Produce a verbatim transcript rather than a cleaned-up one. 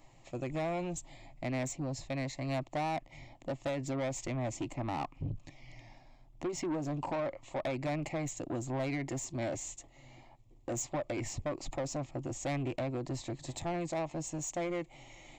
for the guns, and as he was finishing up that, the feds arrest him as he came out. Boosie was in court for a gun case that was later dismissed. That's what a spokesperson for the San Diego District Attorney's Office has stated.